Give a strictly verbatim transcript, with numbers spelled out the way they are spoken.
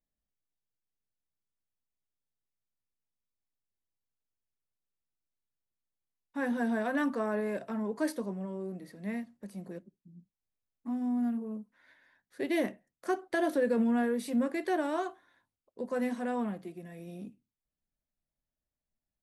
はいはいはい。あ、なんかあれ、あの、お菓子とかもらうんですよね。パチンコで。ああ、なるほど。それで、勝ったらそれがもらえるし、負けたらお金払わないといけない。